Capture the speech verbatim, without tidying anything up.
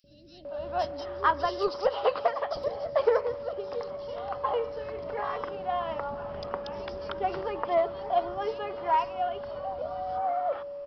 As I was I started cracking up. Jack's like this, and I start cracking up like